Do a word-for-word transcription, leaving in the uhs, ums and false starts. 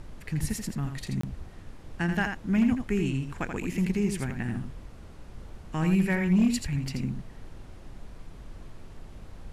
of consistent marketing, and that may not be quite what you think it is right now. Are you very new to painting?